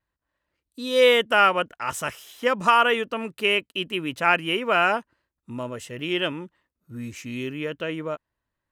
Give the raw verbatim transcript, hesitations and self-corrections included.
एतावत् असह्यभारयुतं केक् इति विचार्यैव मम शरीरं विशीर्यत इव।